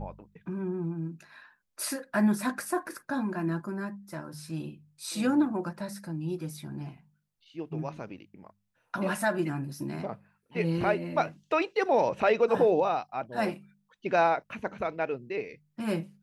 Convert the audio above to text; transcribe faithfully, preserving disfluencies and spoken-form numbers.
はどうですうか？ん。つ、あの、サクサク感がなくなっちゃうし、塩のうん。方が確かにいいですよね。塩とわさうん。びで今。あ、わで、さびなんですね。まあ、へで、さい、まあ、え。といっても、最後のはい。方は、あの、はい。口がカサカサになるんで、ええ。